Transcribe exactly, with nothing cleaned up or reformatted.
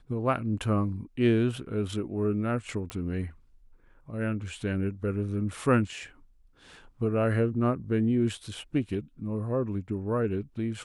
The Latin tongue is, as it were, natural to me. I understand it better than French, but I have not been used to speak it, nor hardly to write it, these